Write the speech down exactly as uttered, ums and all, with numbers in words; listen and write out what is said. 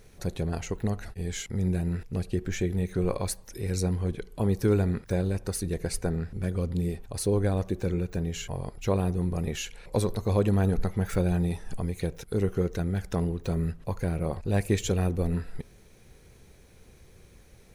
mutatja másoknak, és minden nagy képűség nélkül azt érzem, hogy ami tőlem tellett, azt igyekeztem megadni a szolgálati területen is, a családomban is, azoknak a hagyományoknak megfelelni, amiket örököltem, megtanultam, akár a lelkész családban,